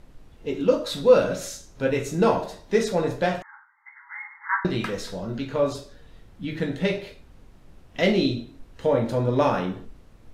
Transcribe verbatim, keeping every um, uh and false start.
It looks worse, but it's not. This one is better. It's handy, this one, because you can pick any point on the line